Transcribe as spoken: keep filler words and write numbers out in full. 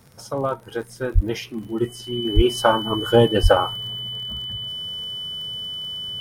Napsala k řece dnešní ulicí Rue Saint-André-des-Arts.